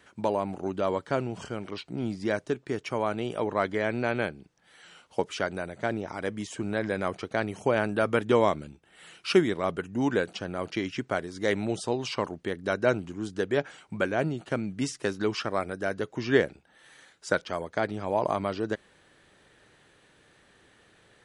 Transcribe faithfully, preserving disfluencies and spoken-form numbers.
بەڵام ڕووداوەکان و خوێنڕشتنی زیاتر پێچەوانەی ئەو ڕاگەیاندانن. خۆپیشاندانەکانی عەرەبی سوننە لە ناوچەکانی خۆیاندا بەردەوامن. شەوی ڕابردوو لە چەند ناوچەیەکی پارێزگای مووسڵ شەڕ و پێکدادان دروست دەبێ و بەلانی کەم بیست کەس لەو شەڕانەدا دەکوژرێن. سەرچاوەکانی هەواڵ ئاماژە